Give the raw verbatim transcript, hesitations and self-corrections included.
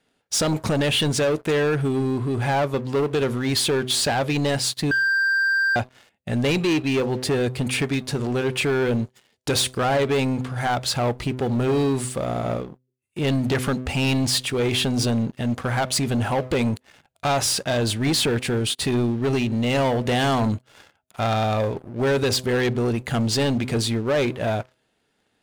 some clinicians out there who, who have a little bit of research savviness to, uh, and they may be able to contribute to the literature and describing perhaps how people move uh, in different pain situations, and, and perhaps even helping us as researchers to really nail down uh, where this variability comes in, because you're right, uh,